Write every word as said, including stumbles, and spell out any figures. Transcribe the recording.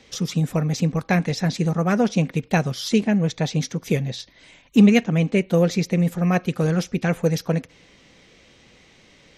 Sus informes importantes han sido robados y encriptados. Sigan nuestras instrucciones. Inmediatamente todo el sistema informático del hospital fue desconectado.